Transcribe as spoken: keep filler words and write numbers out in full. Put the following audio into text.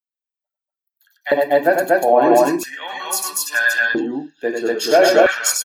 At, at that point, the owners will tell you that the treasure